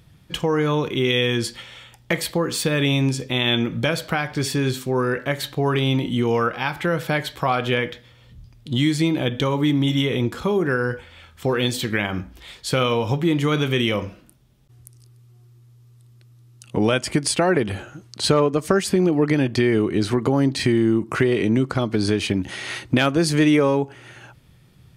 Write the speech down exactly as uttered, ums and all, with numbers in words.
Tutorial is export settings and best practices for exporting your After Effects project using Adobe Media Encoder for Instagram. So hope you enjoy the video. Let's get started. So the first thing that we're going to do is we're going to create a new composition. Now this video